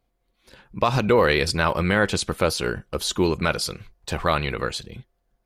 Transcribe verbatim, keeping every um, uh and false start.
Bahadori is now Emeritus Professor of School of Medicine, Tehran University.